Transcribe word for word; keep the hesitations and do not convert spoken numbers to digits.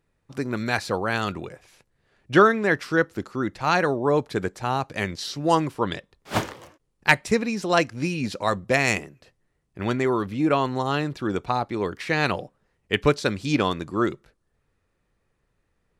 something to mess around with. During their trip, the crew tied a rope to the top and swung from it. Activities like these are banned, and when they were viewed online through the popular channel, it put some heat on the group.